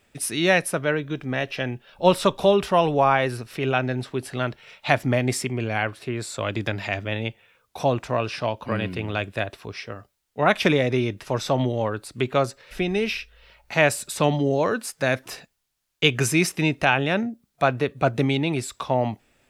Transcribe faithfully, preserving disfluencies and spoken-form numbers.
It's yeah, it's a very good match, and also cultural-wise, Finland and Switzerland have many similarities, so I didn't have any cultural shock or mm. anything like that for sure. Or actually I did for some words, because Finnish has some words that exist in Italian, but the, but the meaning is com-